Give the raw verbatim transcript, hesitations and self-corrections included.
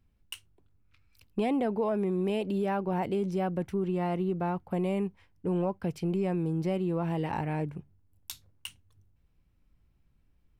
Nyande go'o min meeɗi yaago haɗeji ha Baturiya Riba ko nen ɗum wakkati ndiyam min jari wahala aradu.